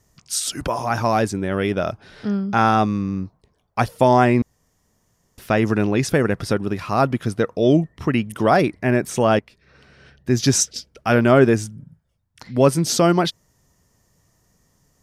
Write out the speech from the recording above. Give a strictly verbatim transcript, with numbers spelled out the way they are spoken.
super high highs in there either. Mm. Um, I find favorite and least favorite episode really hard because they're all pretty great, and it's like there's just I don't know. There's wasn't so much